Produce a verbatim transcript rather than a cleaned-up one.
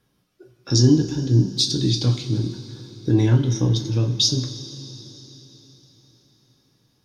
As independent studies document, the Neanderthals developed simple